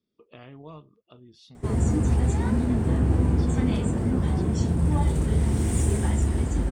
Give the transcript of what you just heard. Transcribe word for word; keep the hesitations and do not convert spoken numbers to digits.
iɛiwaḍ ad yessenqes.